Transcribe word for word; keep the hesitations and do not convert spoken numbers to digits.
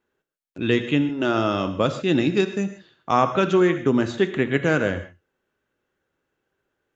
لیکن آ، بس یہ نہیں دیتے۔ آپ کا جو ایک ڈومیسٹک کرکٹر ہے